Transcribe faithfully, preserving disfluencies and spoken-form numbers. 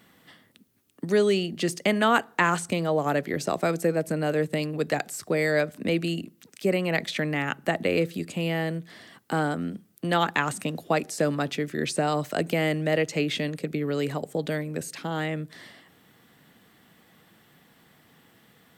really just, and not asking a lot of yourself. I would say that's another thing with that square of maybe getting an extra nap that day if you can, um, not asking quite so much of yourself. Again, meditation could be really helpful during this time.